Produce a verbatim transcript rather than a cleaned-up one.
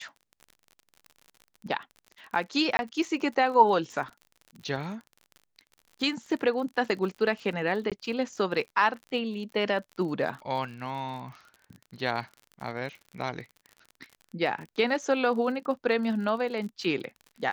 Ya. Aquí, aquí sí que te hago bolsa. ¿Ya? quince preguntas de cultura general de Chile sobre arte y literatura. Oh, no. Ya. A ver, dale. Ya. ¿Quiénes son los únicos premios Nobel en Chile? Ya.